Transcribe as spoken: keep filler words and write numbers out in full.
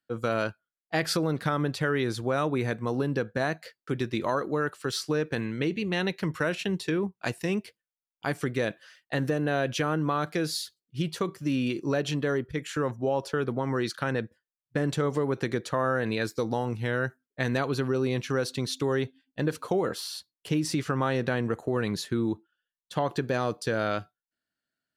of uh, excellent commentary as well. We had Melinda Beck, who did the artwork for Slip, and maybe Manic Compression too, I think. I forget. And then uh, John Marcus, he took the legendary picture of Walter, the one where he's kind of bent over with the guitar and he has the long hair. And that was a really interesting story. And of course, Casey from Iodine Recordings, who talked about uh,